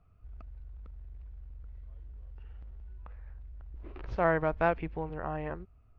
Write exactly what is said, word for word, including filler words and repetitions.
Sorry about that, people in their I M.